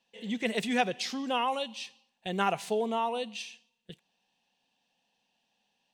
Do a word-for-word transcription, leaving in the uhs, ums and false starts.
You can, if you have a true knowledge and not a full knowledge,